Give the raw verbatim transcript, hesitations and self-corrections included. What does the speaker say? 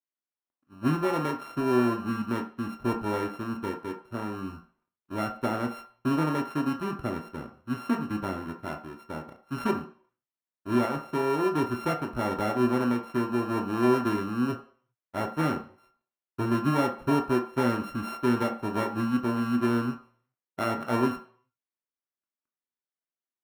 we want to make sure we make these corporations that, that turn left on us, we want to make sure we do punish them. You shouldn't be buying your coffee at Starbucks. You shouldn't. We also, there's a second part of that, we want to make sure we're rewarding our friends. When we do have corporate friends who stand up for what we believe in, uh, at least